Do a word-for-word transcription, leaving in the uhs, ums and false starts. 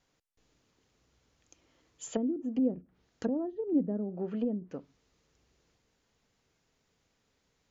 салют сбер проложи мне дорогу в ленту